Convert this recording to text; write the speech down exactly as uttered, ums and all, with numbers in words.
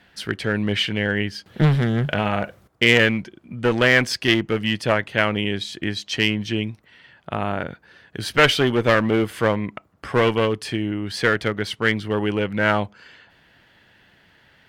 returned missionaries. Mm-hmm. Uh, and the landscape of Utah County is, is changing, uh, especially with our move from Provo to Saratoga Springs, where we live now.